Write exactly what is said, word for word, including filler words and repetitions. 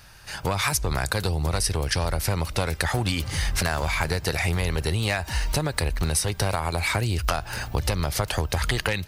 وحسب ما أكده مراسل وجارة فمختار الكحولي فإن وحدات الحماية المدنية تمكنت من السيطرة على الحريق وتم فتح تحقيق